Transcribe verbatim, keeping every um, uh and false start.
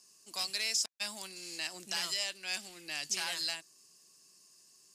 un congreso, no es un, un taller, no, no es una charla. Mira.